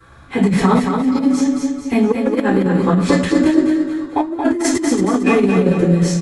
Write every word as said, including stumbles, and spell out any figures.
Had they found found and were they having a conflict with them? Or is this one very nevertheless?